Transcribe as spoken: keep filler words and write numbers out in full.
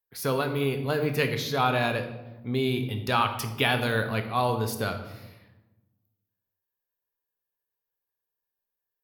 So let me let me take a shot at it. Me and Doc together, like all of this stuff.